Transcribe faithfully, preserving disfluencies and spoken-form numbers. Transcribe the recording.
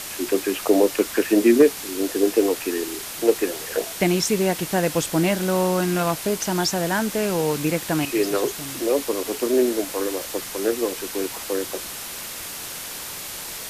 Entonces, como esto es prescindible, evidentemente no quieren, no quieren eso. ¿Tenéis idea quizá de posponerlo en nueva fecha más adelante o directamente? Sí, no, no, por nosotros no hay ningún problema posponerlo, se puede posponer.